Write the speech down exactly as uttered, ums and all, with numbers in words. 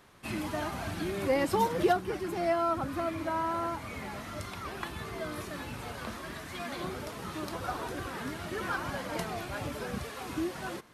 네, 손 기억해 주세요. 감사합니다.